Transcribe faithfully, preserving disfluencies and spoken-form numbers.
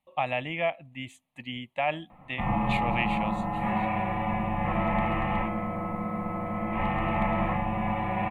a la Liga Distrital de Chorrillos.